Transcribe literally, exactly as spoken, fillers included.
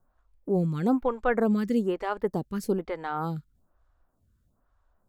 உன் மனம் புண்படற மாதிரி ஏதாவது தப்பா சொல்லிட்டனா?